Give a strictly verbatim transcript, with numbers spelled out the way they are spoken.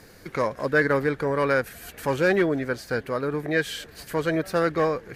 Tylko odegrał wielką rolę w tworzeniu uniwersytetu, ale również w tworzeniu całego